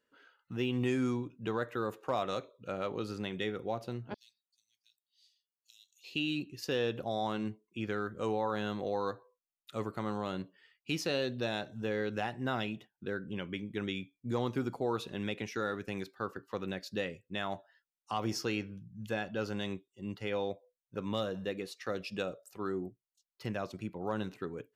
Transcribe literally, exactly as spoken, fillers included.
the new director of product, uh, what was his name, David Watson? I think. He said on either O R M or Overcome and Run, he said that they're that night they're you know going to be going through the course and making sure everything is perfect for the next day. Now, obviously, that doesn't in, entail the mud that gets trudged up through ten thousand people running through it.